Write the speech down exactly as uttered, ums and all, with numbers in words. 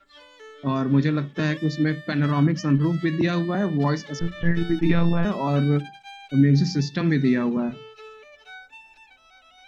और मुझे लगता है कि उसमें पैनोरामिक सनरूफ भी दिया हुआ है, वॉइस असिस्टेंट भी दिया हुआ है और म्यूजिक सिस्टम भी दिया हुआ है।